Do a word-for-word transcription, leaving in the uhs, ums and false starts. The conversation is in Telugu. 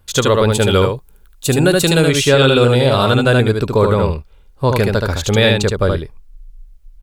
ఇష్ట ప్రపంచంలో చిన్న చిన్న విషయాలలోనే ఆనందాన్ని వెతుక్కోవడం ఒకంత కష్టమే అని చెప్పాలి.